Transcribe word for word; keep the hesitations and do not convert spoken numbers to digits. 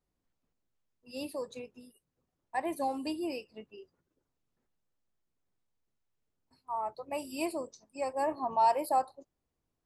यही सोच रही थी। अरे ज़ॉम्बी की देख रही थी। हाँ तो मैं ये सोच रही थी अगर हमारे साथ कुछ